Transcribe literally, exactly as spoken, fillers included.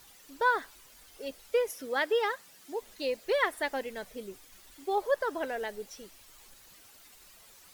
ବାଃ! ଏତେ ସୁଆଦିଆ ମୁଁ କେବେ ଆଶା କରିନଥିଲି। ବହୁତ ଭଲ ଲାଗୁଛି।